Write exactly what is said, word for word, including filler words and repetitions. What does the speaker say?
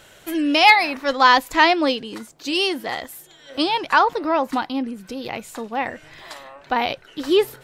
Married for the last time, ladies. Jesus. And all the girls want Andy's D, I swear. But he's